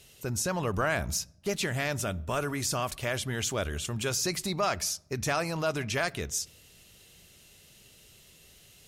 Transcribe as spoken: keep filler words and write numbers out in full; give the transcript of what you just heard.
than similar brands. Get your hands on buttery soft cashmere sweaters from just sixty bucks, Italian leather jackets,